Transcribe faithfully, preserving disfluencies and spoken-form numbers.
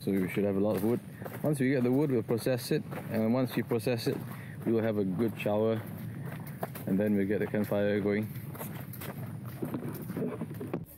So we should have a lot of wood. Once we get the wood, we'll process it, and once we process it, we will have a good shower, and then we'll get the campfire going.